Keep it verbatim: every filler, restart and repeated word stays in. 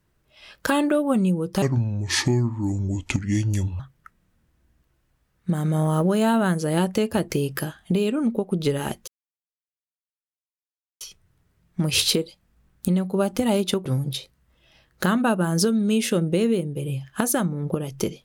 kandi obwo niwe otari mushororo ngu turye enyama. Maama waabwe yabanza yateekateeka rero niko kugira ati, mushikire nyine kubateraho ekyokurungi, gamba banza omu maisho mbebembere haza munkuratire.